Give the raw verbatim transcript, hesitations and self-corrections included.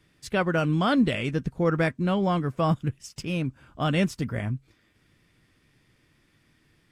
discovered on Monday that the quarterback no longer followed his team on Instagram.